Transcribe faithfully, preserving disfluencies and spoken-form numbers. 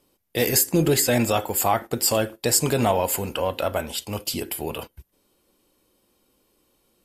Er ist nur durch seinen Sarkophag bezeugt, dessen genauer Fundort aber nicht notiert wurde.